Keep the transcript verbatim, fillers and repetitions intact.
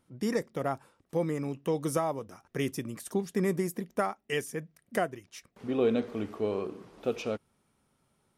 direktora pomenutog zavoda, predsjednik Skupštine distrikta Esed Kadrić. Bilo je nekoliko tačaka